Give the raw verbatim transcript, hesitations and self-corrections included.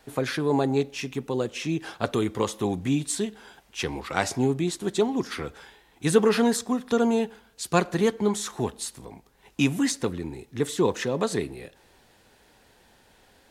фальшивомонетчики, палачи, а то и просто убийцы. Чем ужаснее убийство, тем лучше. Изображены скульпторами с портретным сходством и выставлены для всеобщего обозрения.